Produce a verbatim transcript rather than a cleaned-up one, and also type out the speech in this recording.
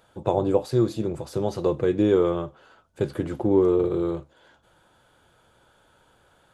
parents divorcés aussi, donc forcément ça doit pas aider euh, le fait que du coup, euh,